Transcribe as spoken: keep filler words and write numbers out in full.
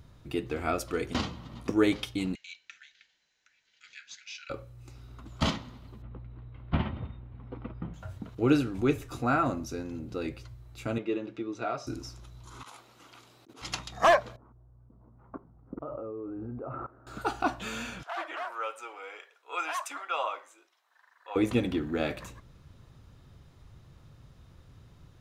get their house breaking. Break in. Okay, I'm just gonna shut up. What is with clowns and like trying to get into people's houses? Uh oh, there's a dog. Freaking runs away. Oh, there's two dogs. Oh, he's gonna get wrecked.